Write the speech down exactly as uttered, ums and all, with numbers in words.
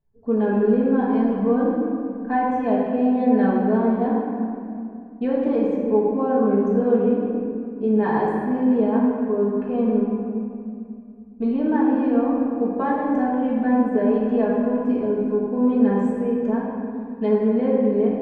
Kuna mlima Elgon kati ya Kenya na Uganda. Yote isipokuwa Rwenzori ina asili ya volkeno. Milima hiyo kupanda takriban zaidi ya futi elfu kumi na sita na vile vile